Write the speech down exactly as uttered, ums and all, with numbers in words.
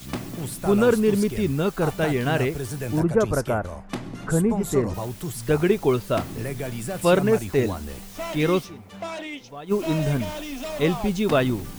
पुनर्निर्मिती न करता येणारे ऊर्जा प्रकार, खनिज तेल, दगडी कोळसा, फर्नेस तेल, केरोसिन, वायू इंधन, एलपीजी वायू,